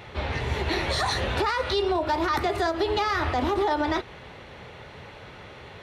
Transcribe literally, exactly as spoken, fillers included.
ถ้ากินหมูกระทะจะเจอปิ้งย่างแต่ถ้าเธอมานะ